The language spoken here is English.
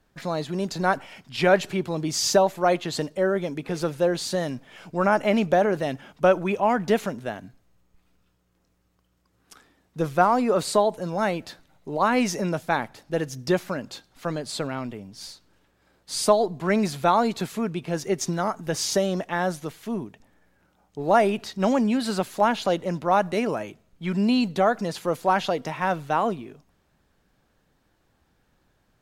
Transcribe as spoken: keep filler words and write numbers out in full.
We need to not judge people and be self-righteous and arrogant because of their sin. We're not any better than, but we are different than. The value of salt and light lies in the fact that it's different from its surroundings. Salt brings value to food because it's not the same as the food. Light, no one uses a flashlight in broad daylight. You need darkness for a flashlight to have value.